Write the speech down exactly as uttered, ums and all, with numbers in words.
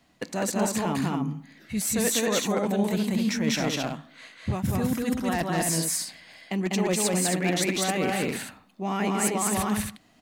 that does not come, who search for it more than for hidden treasure, who are filled with gladness and rejoice when they reach the grave. Why is life